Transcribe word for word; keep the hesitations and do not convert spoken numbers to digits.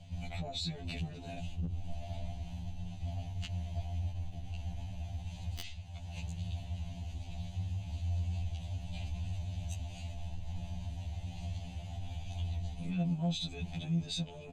I can't seem to get rid of that. I got most of it, but I need this in a little.